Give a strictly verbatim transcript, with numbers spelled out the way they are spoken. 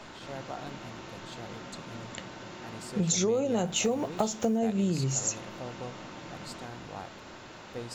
Джой, на чем остановились?